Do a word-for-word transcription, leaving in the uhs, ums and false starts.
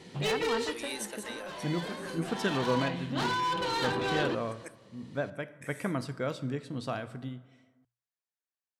Ja, du andre ting. Men nu, nu fortæller du om alt det, du gør forkert, og hvad, hvad, hvad kan man så gøre som virksomhedsejer? Fordi